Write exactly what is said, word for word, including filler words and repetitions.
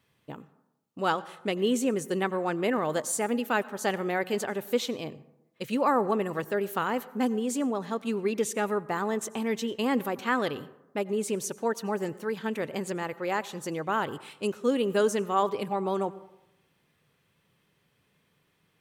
Yeah. Well, magnesium is the number one mineral that seventy-five percent of Americans are deficient in. If you are a woman over thirty-five, magnesium will help you rediscover balance, energy, and vitality. Magnesium supports more than three hundred enzymatic reactions in your body, including those involved in hormonal